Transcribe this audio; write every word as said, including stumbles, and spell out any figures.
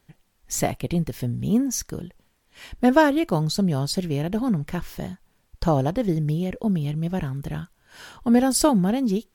Säkert inte för min skull. Men varje gång som jag serverade honom kaffe talade vi mer och mer med varandra. Och medan sommaren gick